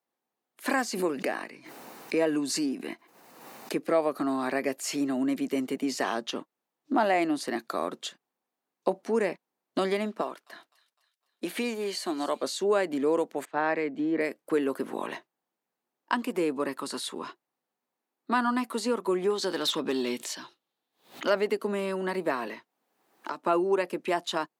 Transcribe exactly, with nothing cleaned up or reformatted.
Frasi volgari e allusive che provocano al ragazzino un evidente disagio, ma lei non se ne accorge. Oppure non gliene importa. I figli sono roba sua e di loro può fare e dire quello che vuole. Anche Deborah è cosa sua. Ma non è così orgogliosa della sua bellezza. La vede come una rivale. Ha paura che piaccia